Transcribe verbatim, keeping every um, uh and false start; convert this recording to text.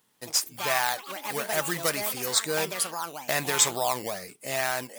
It's that, that where everybody, where everybody feels good, feels good and there's a wrong way. And there's a wrong way. And